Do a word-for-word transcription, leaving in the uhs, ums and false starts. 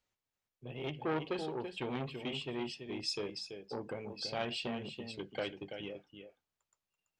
The headquarters of Joint Fisheries Research Organisation is located here.